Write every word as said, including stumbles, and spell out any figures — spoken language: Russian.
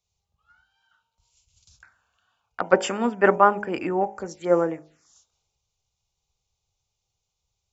а почему сбербанка и okko сделали